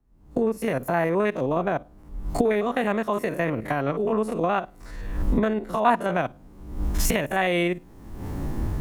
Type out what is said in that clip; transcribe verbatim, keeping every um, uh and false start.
กูเสียใจเว้ยแต่ว่าแบบกูเองก็เคยทำให้เขาเสียใจเหมือนกันแล้วกูก็รู้สึกว่ามันเขาอาจจะแบบเสียใจ